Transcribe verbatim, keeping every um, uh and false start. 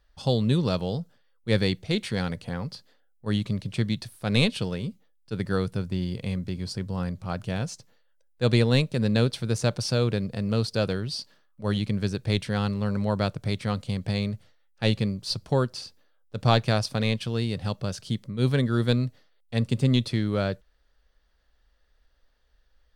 whole new level, we have a Patreon account where you can contribute financially to the growth of the Ambiguously Blind podcast. There'll be a link in the notes for this episode and, and most others where you can visit Patreon and learn more about the Patreon campaign, how you can support the podcast financially and help us keep moving and grooving and continue to uh,